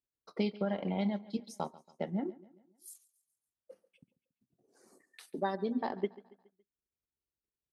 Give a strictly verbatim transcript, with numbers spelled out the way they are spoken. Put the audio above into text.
تغطية ورق العنب دي بصلصة، تمام؟ وبعدين بقى بت